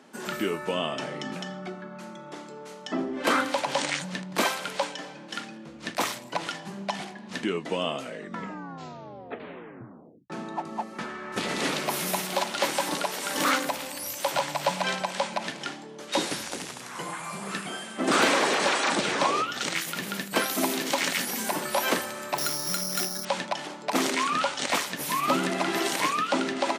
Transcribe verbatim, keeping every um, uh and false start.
Divine. Divine.